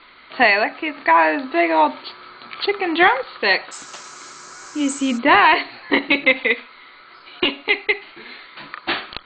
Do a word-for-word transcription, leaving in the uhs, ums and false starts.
Say, look, he's got his big old ch chicken drumsticks. Yes, he does.